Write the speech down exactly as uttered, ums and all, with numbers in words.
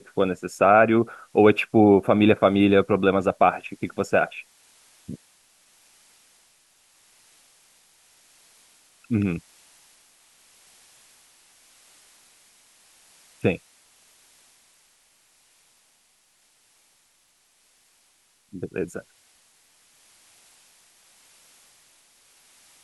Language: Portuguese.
for necessário? Ou é tipo família, família, problemas à parte? O que que você acha? Uhum, sim. Beleza.